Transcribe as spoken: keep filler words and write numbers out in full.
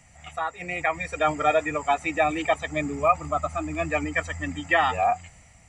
Saat ini kami sedang berada di lokasi Jalan Lingkar segmen dua berbatasan dengan Jalan Lingkar segmen tiga. Ya.